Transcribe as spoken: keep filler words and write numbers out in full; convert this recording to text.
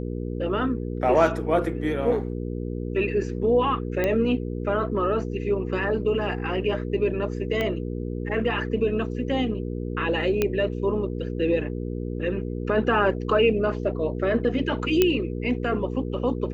تمام. وقت وقت كبير اه في الاسبوع فاهمني، فانا اتمرست فيهم، فهل دول هاجي اختبر نفسي تاني، ارجع اختبر نفسي تاني على اي بلاتفورم بتختبرها، فاهمني؟ فانت هتقيم نفسك اهو، فانت في تقييم انت المفروض تحطه